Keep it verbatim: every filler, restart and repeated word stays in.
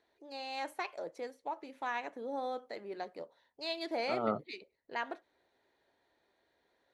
nghe sách ở trên Spotify các thứ hơn, tại vì là, kiểu, nghe như thế mình Ờ. có thể làm bất